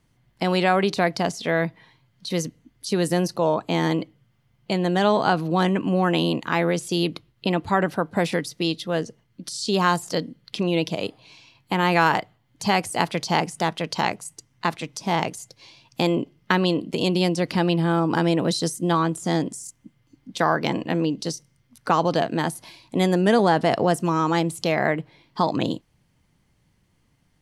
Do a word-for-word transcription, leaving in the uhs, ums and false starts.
And we'd already drug tested her. She was she was in school. And in the middle of one morning, I received, you know, part of her pressured speech was she has to communicate. And I got text after text after text after text. And I mean, the Indians are coming home. I mean, it was just nonsense jargon. I mean, just gobbled up mess. And in the middle of it was, Mom, I'm scared. Help me.